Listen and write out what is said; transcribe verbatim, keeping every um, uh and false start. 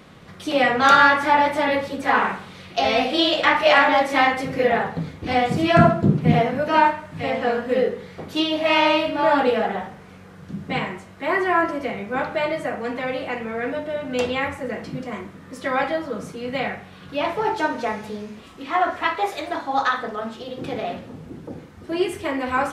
Kia mā taratara ki tā, e hi ake ana tātukura, he tio, he huka, he hohu, ki he moriora. Bands. Bands are on two ten. Rock Band is at one thirty and Marimba Maniacs is at two ten. Mister Rogers will see you there. Yeah, for Jump Jam team, we have a practice in the hall after lunch eating today. Please can the house